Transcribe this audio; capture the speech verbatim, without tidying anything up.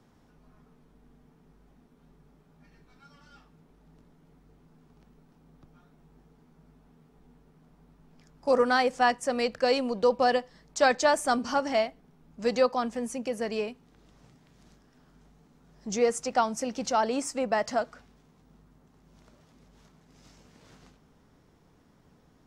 Corona effect समेत कई मुद्दों पर चर्चा संभव है वीडियो कॉन्फ्रेंसिंग के जरिए। जीएसटी काउंसिल की चालीसवीं बैठक